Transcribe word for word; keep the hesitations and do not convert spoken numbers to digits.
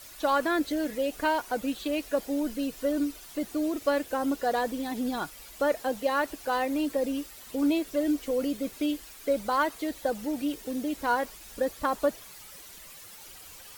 चौदां च रेखा अभिषेक कपूर दी फिल्म फितूर पर कम्म करा दियां हियां, पर अज्ञात कारणें करी उ'नें फिल्म छोड़ी दित्ती ते बाद च तब्बू गी उं'दी थाह्‌र प्रस्थापत